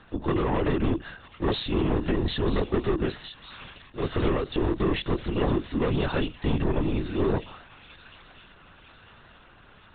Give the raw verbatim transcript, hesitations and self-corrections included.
行われる戊辰の前哨のことです。それはちょうど一つの器に入っているお水を